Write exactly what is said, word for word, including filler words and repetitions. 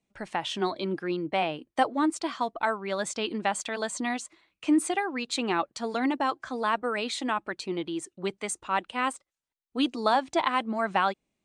professional in Green Bay that wants to help our real estate investor listeners, consider reaching out to learn about collaboration opportunities with this podcast. We'd love to add more value.